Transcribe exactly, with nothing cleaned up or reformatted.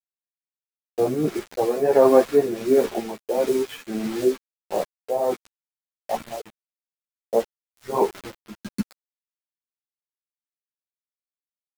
Loni ikaba yarabageneye umudari w'ishimwe wa Dag Hammarskjöld